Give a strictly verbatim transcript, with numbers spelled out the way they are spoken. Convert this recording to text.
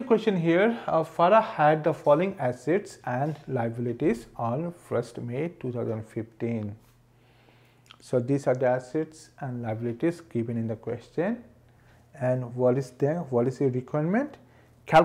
question here, uh, Farah had the following assets and liabilities on first May two thousand fifteen. So these are the assets and liabilities given in the question. And what is the what is the requirement?